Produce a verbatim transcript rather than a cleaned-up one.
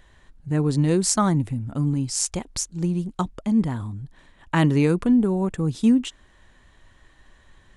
There was no sign of him, only steps leading up and down, and the open door to a huge